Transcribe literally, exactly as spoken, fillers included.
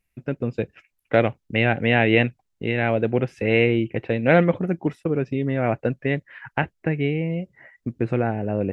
entonces, claro, me iba, me iba bien. Era de puro seis, ¿cachai? No era el mejor del curso, pero sí me iba bastante bien. Hasta que empezó la, la adolescencia.